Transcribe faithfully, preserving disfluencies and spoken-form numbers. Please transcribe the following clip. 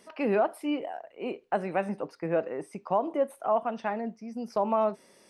Gehört sie, äh, also ich weiß nicht, ob es gehört ist, sie kommt jetzt auch anscheinend diesen Sommer